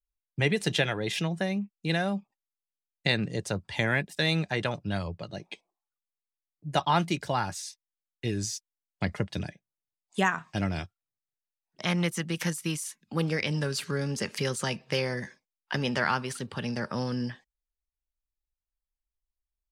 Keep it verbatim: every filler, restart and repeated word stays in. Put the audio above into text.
maybe it's a generational thing, you know, and it's a parent thing. I don't know, but like the auntie class is my kryptonite. Yeah. I don't know. And it's because these, when you're in those rooms, it feels like they're, I mean, they're obviously putting their own